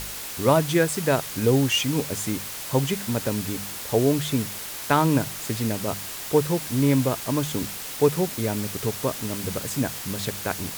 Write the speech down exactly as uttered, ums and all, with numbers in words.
ꯔꯥꯖ꯭ꯌ ꯑꯁꯤꯗ ꯂꯧꯎ ꯁꯤꯡꯎ ꯑꯁꯤ ꯍꯧꯖꯤꯛ ꯃꯇꯝꯒꯤ ꯊꯧꯑꯣꯡꯁꯤꯡ, ꯇꯥꯡꯅ ꯁꯤꯖꯤꯟꯅꯕ, ꯄꯣꯠꯊꯣꯛ ꯅꯦꯝꯕ ꯑꯃꯁꯨꯡ ꯄꯣꯠꯊꯣꯛ ꯌꯥꯝꯅ ꯄꯨꯊꯣꯛꯄ ꯉꯝꯗꯕ ꯑꯁꯤꯅ ꯃꯁꯛ ꯇꯥꯛꯏ꯫